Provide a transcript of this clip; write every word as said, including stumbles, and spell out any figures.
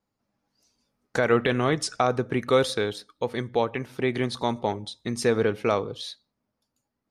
Carotenoids are the precursors of important fragrance compounds in several flowers.